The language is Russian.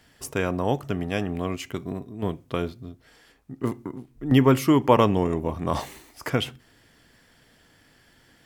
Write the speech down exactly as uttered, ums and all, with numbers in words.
Постоянно окна меня немножечко, ну, то есть небольшую паранойю вогнал, скажем.